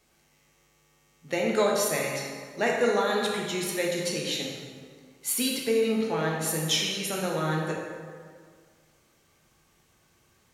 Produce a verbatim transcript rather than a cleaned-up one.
Then God said, "Let the land produce vegetation, seed-bearing plants and trees on the land that